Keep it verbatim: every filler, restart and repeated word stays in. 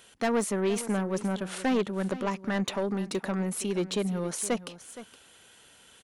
That was the reason I was not afraid when the black man told me to come and see the jinn who was sick.